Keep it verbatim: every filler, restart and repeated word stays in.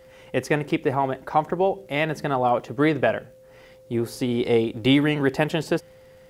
It's going to keep the helmet comfortable and it's going to allow it to breathe better. You'll see a D-ring retention system.